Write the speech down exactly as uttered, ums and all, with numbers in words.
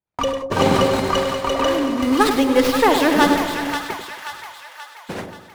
I'm loving this treasure hunt.